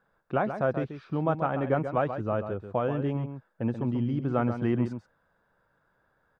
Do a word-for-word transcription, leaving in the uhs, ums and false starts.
Gleichzeitig schlummerte eine ganz weiche Seite, vor allen Dingen, wenn es um die Liebe seines Lebens